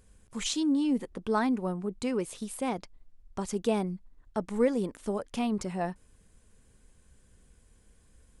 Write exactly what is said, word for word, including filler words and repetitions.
for she knew that the blind one would do as he said. But again, a brilliant thought came to her.